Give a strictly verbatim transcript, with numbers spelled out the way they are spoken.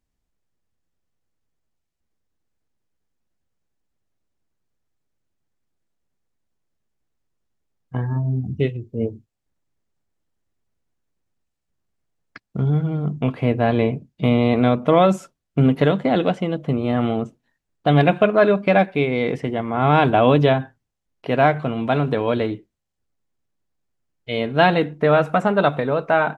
Ah, sí, sí, sí. Mm, ok, dale. Eh, nosotros mm, creo que algo así no teníamos. También recuerdo algo que era que se llamaba la olla, que era con un balón de vóley. Eh, dale, te vas pasando la pelota